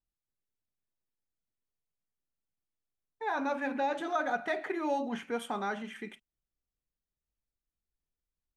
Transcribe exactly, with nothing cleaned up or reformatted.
É, na verdade, ela até criou alguns personagens fictícios.